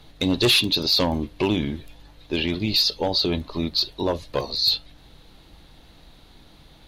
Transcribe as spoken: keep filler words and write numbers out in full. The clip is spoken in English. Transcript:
In addition to the song "Blue", the release also includes "Love Buzz".